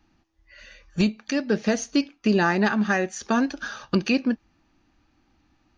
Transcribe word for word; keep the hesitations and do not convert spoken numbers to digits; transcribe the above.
Wiebke befestigt die Leine am Halsband und geht mit